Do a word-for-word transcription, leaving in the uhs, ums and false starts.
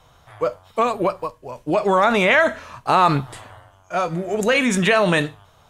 What, uh, what, what, what, what, we're on the air? Um, uh, ladies and gentlemen,